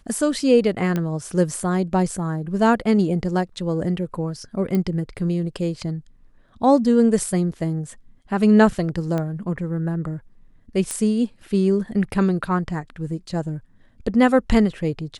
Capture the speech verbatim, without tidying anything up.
Associated animals live side by side without any intellectual intercourse or intimate communication, all doing the same things, having nothing to learn or to remember. They see, feel, and come in contact with each other, but never penetrate each